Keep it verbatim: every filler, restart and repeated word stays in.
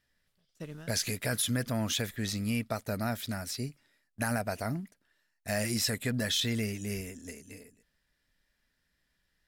Absolument. Parce que quand tu mets ton chef cuisinier partenaire financier dans la patente, euh, il s'occupe d'acheter les, les, les, les,